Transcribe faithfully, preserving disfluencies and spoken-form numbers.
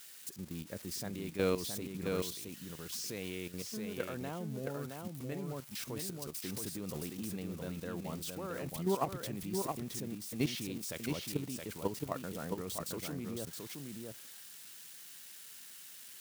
in the at the San Diego State University, saying, saying there are now more, are now many more choices more of things choices to do in the late evening than there once were, and fewer opportunities to initiate sexual activity if both partners are engrossed in social media.